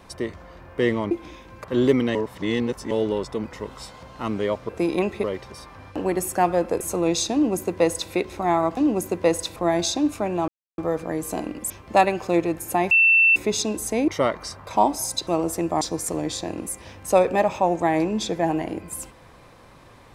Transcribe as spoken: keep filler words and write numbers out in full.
being on eliminate the units, all those dump trucks and the operators. We discovered that solution was the best fit for our operation, was the best operation for a number of reasons. That included safety, efficiency, tracks, cost, as well as environmental solutions. So it met a whole range of our needs.